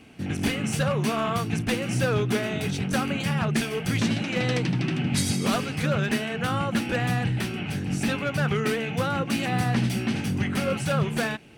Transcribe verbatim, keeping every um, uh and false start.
It's been so long, it's been so great. She taught me how to appreciate all the good and all the bad. Still remembering what we had. We grew up so fast.